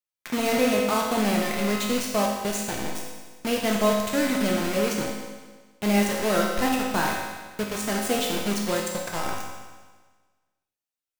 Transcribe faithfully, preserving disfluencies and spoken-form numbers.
commanding and awful manner in which he spoke this sentence, made them both turn to him in amazement, and as it were petrified with the sensation his words had caused.